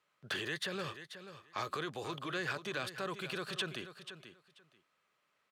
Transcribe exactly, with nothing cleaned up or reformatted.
ଧୀରେ ଚାଲ। ଆଗରେ ବହୁତ ଗୁଡ଼ାଏ ହାତୀ ରାସ୍ତା ରୋକିକି ରଖିଛନ୍ତି।